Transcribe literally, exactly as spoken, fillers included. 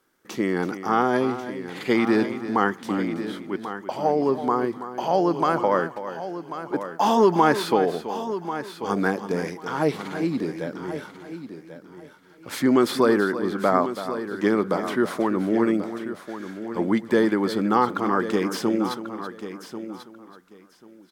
Can I hated Marquise with all of my all of my heart, with all of my soul on that day. I hated that man. A few months later, it was about, again, about three or four in the morning, a weekday, there was a knock on our gate. Someone was